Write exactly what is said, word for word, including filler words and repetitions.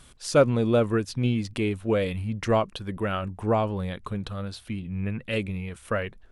Suddenly Leverett's knees gave way, and he dropped to the ground, groveling at Quintana's feet in an agony of fright.